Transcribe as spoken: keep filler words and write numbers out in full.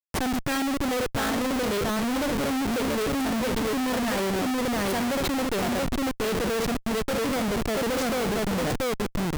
സംസ്ഥാനത്തിലെ താനൂരിലെ സംരക്ഷണത്തെ ഏകദേശം ഇരുപത്തിരണ്ട് പ്രതിരോധ